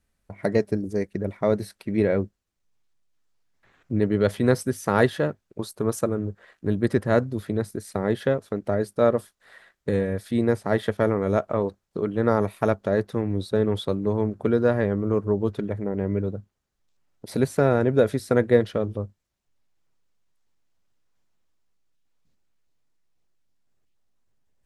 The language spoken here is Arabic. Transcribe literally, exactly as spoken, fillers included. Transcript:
الحاجات اللي زي كده، الحوادث الكبيرة أوي، إن بيبقى في ناس لسه عايشة وسط مثلا إن البيت اتهد وفي ناس لسه عايشة، فأنت عايز تعرف آه، في ناس عايشة فعلا ولا لأ، وتقول لنا على الحالة بتاعتهم وإزاي نوصل لهم. كل ده هيعمله الروبوت اللي احنا هنعمله ده، بس لسه هنبدأ فيه السنة الجاية إن شاء الله.